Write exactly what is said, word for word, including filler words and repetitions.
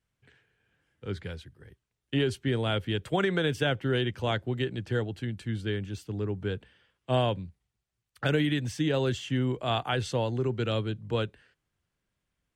Those guys are great. E S P N Lafayette. twenty minutes after eight o'clock. We'll get into Terrible Tune Tuesday in just a little bit. Um, I know you didn't see L S U. Uh, I saw a little bit of it, but